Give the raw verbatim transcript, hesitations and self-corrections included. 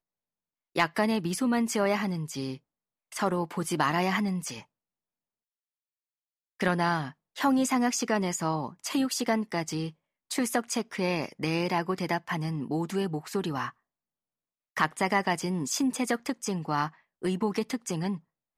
약간의 미소만 지어야 하는지 서로 보지 말아야 하는지. 그러나 형이 상학 시간에서 체육 시간까지 출석 체크에 네라고 대답하는 모두의 목소리와 각자가 가진 신체적 특징과 의복의 특징은